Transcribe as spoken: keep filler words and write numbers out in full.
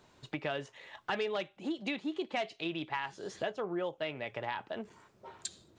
because, I mean, like, he, dude, he could catch eighty passes. That's a real thing that could happen.